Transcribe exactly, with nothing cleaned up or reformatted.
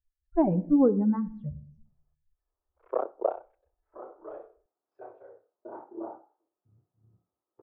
Pray, who were your masters? Front left. Front right. Center. Back left.